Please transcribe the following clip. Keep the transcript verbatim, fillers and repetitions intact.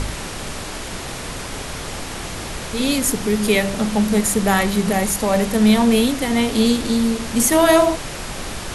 Isso, porque a, a complexidade da história também aumenta, né? E, e isso eu